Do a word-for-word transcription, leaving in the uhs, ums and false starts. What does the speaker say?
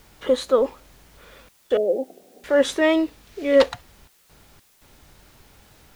pistol. So first thing, you